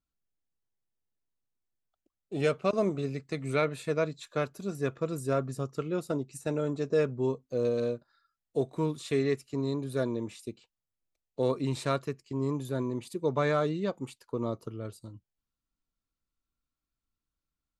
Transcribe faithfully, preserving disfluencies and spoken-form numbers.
Yapalım birlikte güzel bir şeyler çıkartırız yaparız ya. Biz hatırlıyorsan iki sene önce de bu e, okul şehir etkinliğini düzenlemiştik. O inşaat etkinliğini düzenlemiştik. O bayağı iyi yapmıştık onu hatırlarsan.